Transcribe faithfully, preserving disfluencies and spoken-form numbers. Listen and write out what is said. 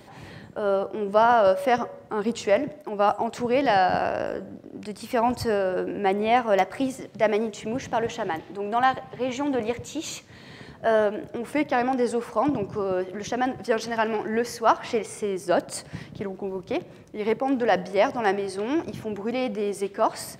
Euh, on va faire un rituel, on va entourer la, de différentes manières la prise d'Amanitumush par le chaman. Donc dans la région de l'Irtych, euh, on fait carrément des offrandes. Donc euh, le chaman vient généralement le soir chez ses hôtes qui l'ont convoqué. Ils répandent de la bière dans la maison, ils font brûler des écorces